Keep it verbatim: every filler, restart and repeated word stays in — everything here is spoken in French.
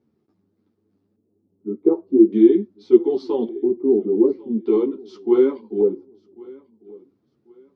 Le quartier gay se concentre autour de Washington Square West.